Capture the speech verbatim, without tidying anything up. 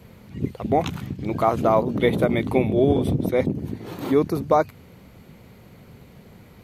tá bom? No caso da aula do prestamento com o moço, certo? E outros bactérias.